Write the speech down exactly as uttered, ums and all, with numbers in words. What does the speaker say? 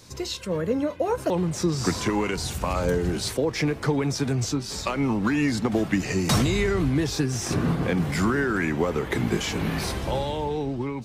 destroyed in your performances. Gratuitous fires, fortunate coincidences, unreasonable behavior, near misses, and dreary weather conditions. All will